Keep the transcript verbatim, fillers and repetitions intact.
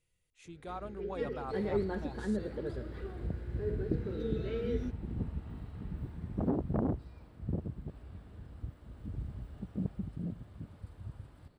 She got underway about half past six.